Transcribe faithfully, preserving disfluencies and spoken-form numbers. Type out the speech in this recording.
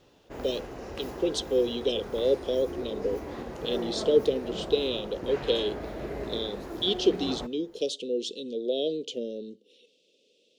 But in principle, you got a ballpark number, and you start to understand, okay, um, each of these new customers in the long term